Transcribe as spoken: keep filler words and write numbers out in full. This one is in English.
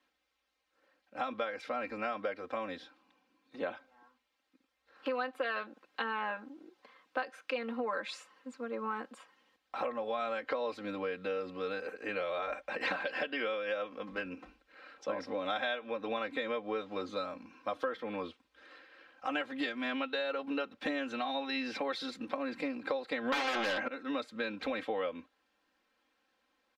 Now I'm back. It's funny because now I'm back to the ponies. Yeah. He wants a, a buckskin horse. Is what he wants. I don't know why that calls to me the way it does, but it, you know, I, I, I do. I, I've been looking awesome. for one. I had one. The one I came up with was um, my first one was. I'll never forget, man. My dad opened up the pens, and all these horses and ponies came. The colts came running in there. There must have been twenty-four of them.